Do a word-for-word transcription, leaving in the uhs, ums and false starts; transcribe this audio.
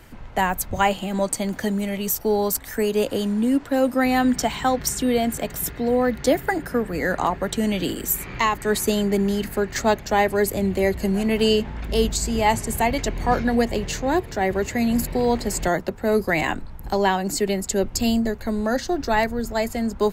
That's why Hamilton Community Schools created a new program to help students explore different career opportunities. After seeing the need for truck drivers in their community, H C S decided to partner with a truck driver training school to start the program, allowing students to obtain their commercial driver's license before